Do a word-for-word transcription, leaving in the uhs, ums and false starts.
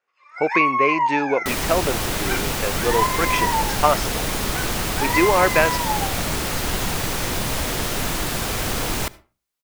hoping they do what we tell them to do with as little friction as possible. We do our best